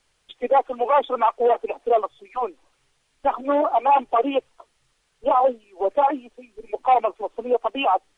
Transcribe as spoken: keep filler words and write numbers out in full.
اشتباك مباشر مع قوات الاحتلال الصهيوني. نحن أمام طريق يعي وتعي في المقاومة الفلسطينية طبيعة